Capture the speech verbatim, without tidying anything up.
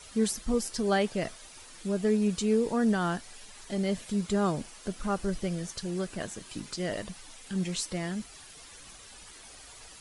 You're supposed to like it, whether you do or not, and if you don't, the proper thing is to look as if you did. Understand?